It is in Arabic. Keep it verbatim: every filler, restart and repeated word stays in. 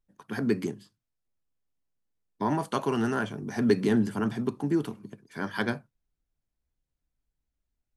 كنت بحب الجيمز. فهم افتكروا ان انا عشان بحب الجيمز فانا بحب الكمبيوتر، يعني فاهم حاجه.